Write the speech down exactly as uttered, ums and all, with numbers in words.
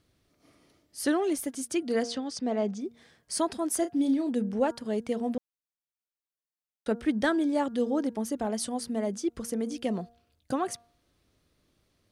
Selon les statistiques de l'assurance maladie, cent trente-sept millions de boîtes auraient été remboursées, soit plus d'un milliard d'euros dépensés par l'assurance maladie pour ces médicaments. Comment expliquer